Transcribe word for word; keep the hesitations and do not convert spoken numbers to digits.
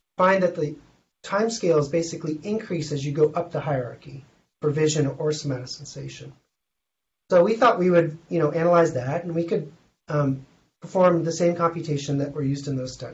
find that the time scales basically increase as you go up the hierarchy for vision or somatosensation. So we thought we would, you know, analyze that, and we could um, perform the same computation that were used in those studies.